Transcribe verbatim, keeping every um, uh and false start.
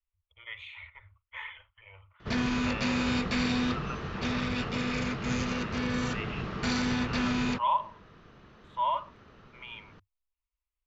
ماشي. يلا. ماشي. راء صاد ميم.